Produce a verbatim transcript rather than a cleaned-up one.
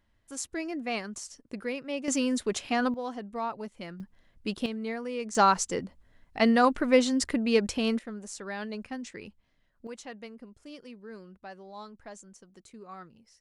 The spring advanced, the great magazines which Hannibal had brought with him became nearly exhausted, and no provisions could be obtained from the surrounding country, which had been completely ruined by the long presence of the two armies.